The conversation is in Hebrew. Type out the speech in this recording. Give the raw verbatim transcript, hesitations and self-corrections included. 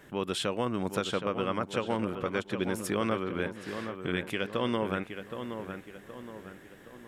בהוד השרון, במוצא שבת ברמת שרון, ופגשתי בנס ציונה ובקריית אונו,